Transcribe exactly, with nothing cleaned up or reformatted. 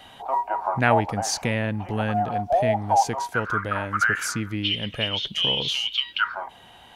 Now we can scan, blend, and ping the six filter bands with C V and panel controls.